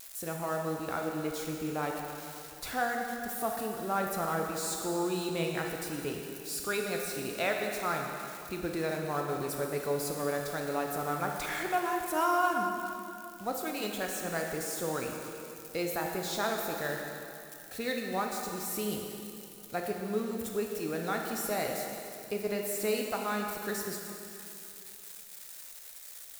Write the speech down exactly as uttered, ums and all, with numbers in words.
in a horror movie, I would literally be like, turn the fucking lights on. I would be screaming at the T V. Screaming at the T V. Every time people do that in horror movies where they go somewhere where they turn the lights on, I'm like, turn the lights on! What's really interesting about this story is that this shadow figure clearly wanted to be seen. Like, it moved with you. And like you said, if it had stayed behind the Christmas